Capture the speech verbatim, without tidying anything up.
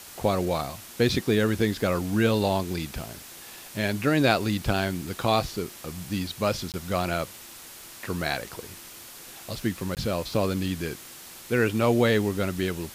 quite a while. Basically, everything's got a real long lead time. And during that lead time, the cost of, of these buses have gone up dramatically. I'll speak for myself, saw the need that there is no way we're going to be able to